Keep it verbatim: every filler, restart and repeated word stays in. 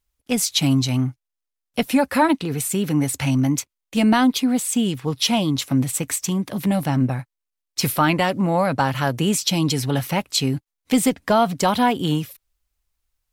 is changing. If you're currently receiving this payment, the amount you receive will change from the sixteenth of November. To find out more about how these changes will affect you, visit gov dot I E